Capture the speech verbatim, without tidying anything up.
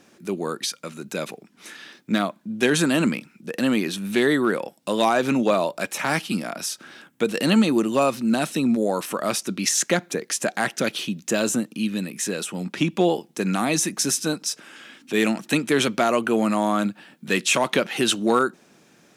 the works of the devil. Now, there's an enemy. The enemy is very real, alive and well, attacking us. But the enemy would love nothing more for us to be skeptics, to act like he doesn't even exist. When people deny his existence, they don't think there's a battle going on, they chalk up his work